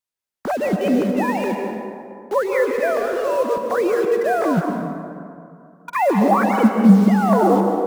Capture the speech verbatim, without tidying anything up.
Four years ago.